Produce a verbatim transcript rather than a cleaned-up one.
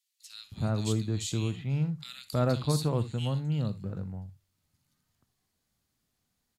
تقوایی داشته باشیم برکات آسمان میاد برای ما.